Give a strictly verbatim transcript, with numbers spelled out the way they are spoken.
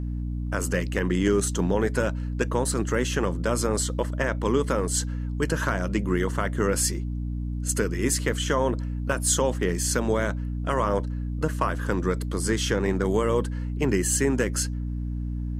as they can be used to monitor the concentration of dozens of air pollutants with a higher degree of accuracy. Studies have shown that Sofia is somewhere around the five hundredth position in the world in this index,